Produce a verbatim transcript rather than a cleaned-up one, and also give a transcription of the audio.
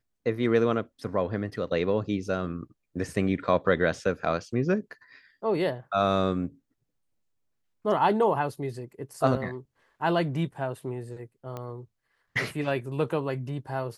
if you really want to throw him into a label, he's um this thing you'd call progressive house music. Oh yeah. Um, no, no, I know house music. It's okay. um, I like deep house music. Um, if you like look up like deep house